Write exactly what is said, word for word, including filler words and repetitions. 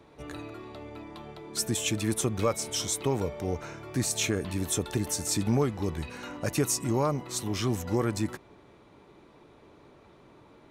С тысяча девятьсот двадцать шестого по тысяча девятьсот тридцать седьмой годы отец Иоанн служил в городе